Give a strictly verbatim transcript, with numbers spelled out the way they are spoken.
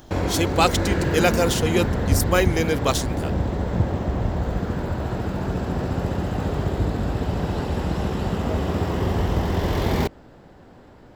সে park street এলাকার সৈয়দ ইসমাইল লেনের বাসিন্দা।